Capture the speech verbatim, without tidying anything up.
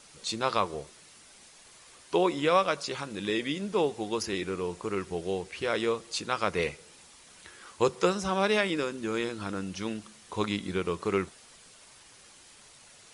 지나가고 또 이와 같이 한 레위인도 그곳에 이르러 그를 보고 피하여 지나가되 어떤 사마리아인은 여행하는 중 거기 이르러 그를